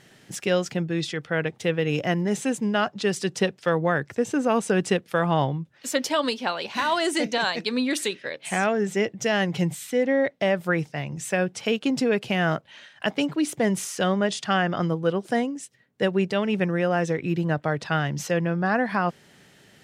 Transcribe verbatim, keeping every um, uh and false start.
Skills can boost your productivity. And this is not just a tip for work. This is also a tip for home. So tell me, Kelly, how is it done? Give me your secrets. How is it done? Consider everything. So take into account, I think we spend so much time on the little things that we don't even realize are eating up our time. So no matter how